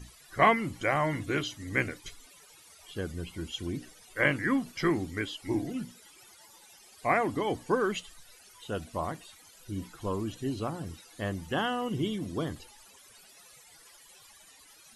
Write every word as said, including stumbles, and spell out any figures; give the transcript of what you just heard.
"Come down this minute," said Mister Sweet. "And you too, Miss Moon." "I'll go first," said Fox. He closed his eyes, and down he went.